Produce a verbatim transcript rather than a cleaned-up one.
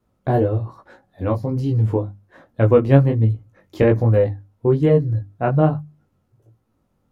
Alors, elle entendit une voix, la voix bien-aimée, qui répondait: « Ho yen, ama!